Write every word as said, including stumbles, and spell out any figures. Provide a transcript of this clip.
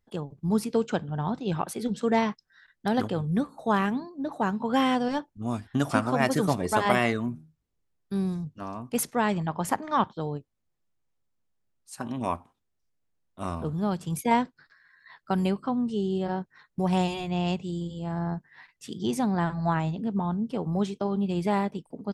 kiểu mojito chuẩn của nó thì họ sẽ dùng soda. Nó là Đúng kiểu rồi, nước khoáng, nước khoáng có ga thôi á, đúng rồi, nước chứ khoáng có không ga có chứ dùng không phải Sprite. Sprite đúng không? Ừ. Đó, Cái Sprite thì nó có sẵn ngọt rồi. sẵn ngọt. Ờ, Đúng rồi, chính xác. Còn nếu không thì ờ, mùa hè này nè thì ờ, chị nghĩ rằng là ngoài những cái món kiểu mojito như thế ra thì cũng có